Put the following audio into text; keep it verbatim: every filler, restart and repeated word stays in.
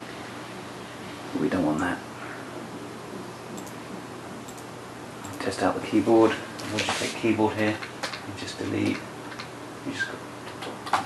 We don't want that. Test out the keyboard. We'll just take keyboard here and just delete. You just